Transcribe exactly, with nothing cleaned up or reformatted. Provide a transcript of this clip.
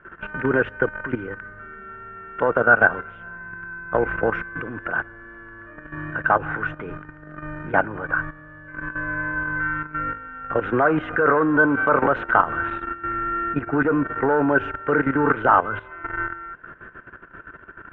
d'una esteplia tota d'arrels al fosc d'un prat. A Cal Fuster hi ha novetat. Els nois que ronden per les cales i cullen plomes per llurs ales